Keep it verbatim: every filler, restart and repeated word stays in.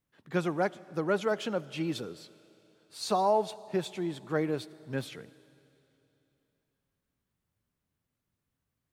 Because the resurrection of Jesus solves history's greatest mystery.